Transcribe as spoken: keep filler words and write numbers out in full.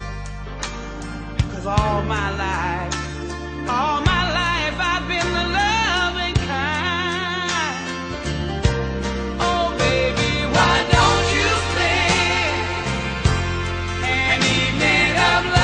Cause all my life, all my life I've been the loving kind. Oh baby, why don't you spend an evening of love?